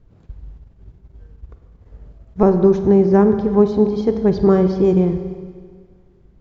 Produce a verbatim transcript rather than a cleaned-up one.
воздушные замки восемьдесят восьмая серия